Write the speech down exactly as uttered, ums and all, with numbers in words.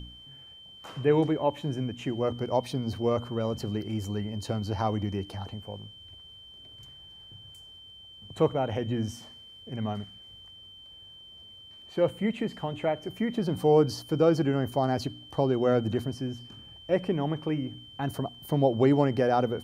There will be options in the Qt work, but options work relatively easily in terms of how we do the accounting for them. We'll talk about hedges in a moment. So a futures contract, futures and forwards, for those that are doing finance, you're probably aware of the differences. Economically, and from, from what we want to get out of it